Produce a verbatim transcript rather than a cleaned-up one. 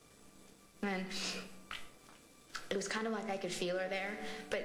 And it was kind of like I could feel her there, but